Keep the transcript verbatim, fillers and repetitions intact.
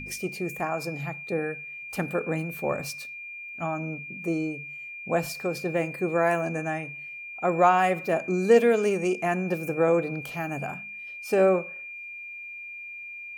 sixty-two thousand hectare temperate rainforest on the west coast of Vancouver Island. And I arrived at literally the end of the road in Canada. So